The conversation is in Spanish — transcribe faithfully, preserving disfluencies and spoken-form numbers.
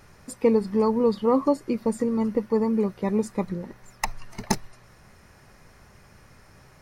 que los glóbulos rojos y fácilmente pueden bloquear los capilares.